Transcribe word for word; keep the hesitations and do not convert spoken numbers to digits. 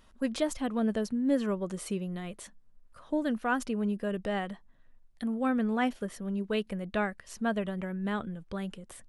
We've just had one of those miserable deceiving nights. Cold and frosty when you go to bed, and warm and lifeless when you wake in the dark, smothered under a mountain of blankets.